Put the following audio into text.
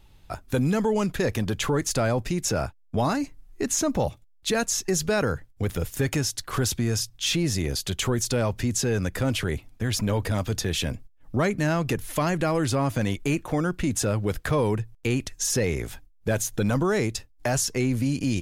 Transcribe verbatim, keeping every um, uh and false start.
the number one pick in Detroit-style pizza. Why? It's simple. Jets is better. With the thickest, crispiest, cheesiest Detroit-style pizza in the country, there's no competition. Right now, get five dollars off any eight-corner pizza with code eight save. That's the number eight, S A V E.